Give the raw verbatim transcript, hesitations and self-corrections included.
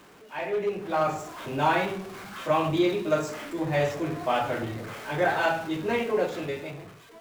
I read in class nine from D A V plus two high school Patherdih। अगर आप इतना introduction देते हैं